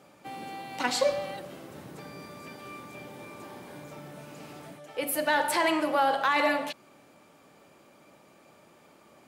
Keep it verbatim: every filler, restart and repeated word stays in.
Passion? It's about telling the world I don't care.